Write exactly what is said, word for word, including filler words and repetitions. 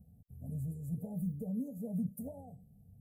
J'ai pas envie de dormir, j'ai envie de toi.